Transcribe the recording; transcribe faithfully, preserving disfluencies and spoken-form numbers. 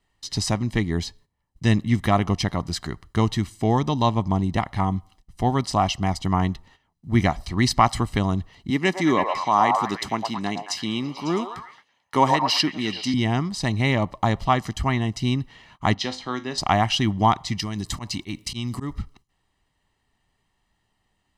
to seven figures, then you've got to go check out this group. Go to fortheloveofmoney.com forward slash mastermind. We got three spots we're filling. Even if you applied for the twenty nineteen group, go ahead and shoot me a D M saying, hey, I applied for twenty nineteen. I just heard this. I actually want to join the twenty eighteen group.